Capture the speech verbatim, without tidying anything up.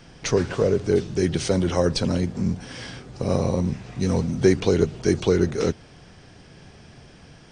Detroit credit, they, they defended hard tonight, and um, you know they played a they played a. a